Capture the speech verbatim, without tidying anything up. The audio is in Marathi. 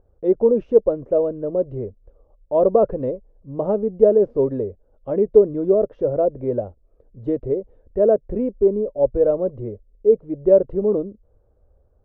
एकोणीसशे पंचावन्नमध्ये ऑर्बाखने महाविद्यालय सोडले आणि तो न्यूयॉर्क शहरात गेला, जेथे त्याला थ्री पेनी ऑपेरामध्ये एक विद्यार्थी म्हणून